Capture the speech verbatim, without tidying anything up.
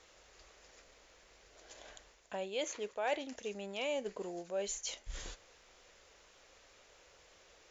а если парень применяет грубость